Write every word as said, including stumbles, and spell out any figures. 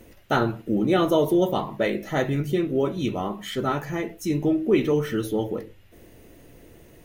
但古酿造作坊被太平天国翼王石达开进攻贵州时所毁。